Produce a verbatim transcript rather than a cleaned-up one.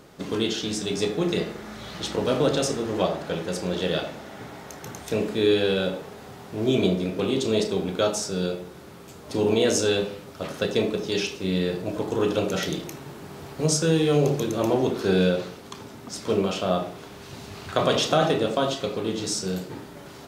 Un colegi și ei să le execute, deci probabil aceasta de dovadă de calități manageriale. Fiindcă nimeni din colegi nu este obligat să te urmeze atâta timp cât ești un procuror de rând ca și ei. Însă eu am avut, să spunem așa, capacitatea de a face ca colegii să